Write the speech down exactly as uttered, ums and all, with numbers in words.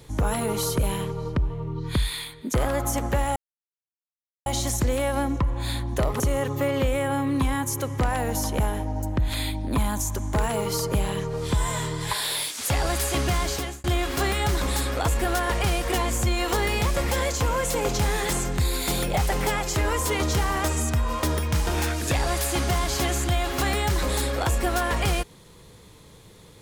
Боюсь я делать тебя счастливым, то терпеливым. Не отступаюсь я, не отступаюсь я. Делать тебя счастливым, ласково и красиво. Я так хочу сейчас, я так хочу сейчас. Делать тебя счастливым, ласково и